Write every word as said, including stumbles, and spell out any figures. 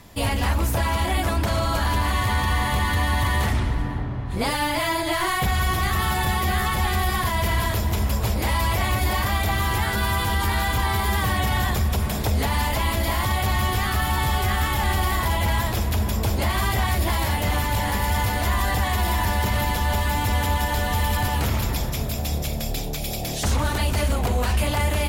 Su maite dugu akela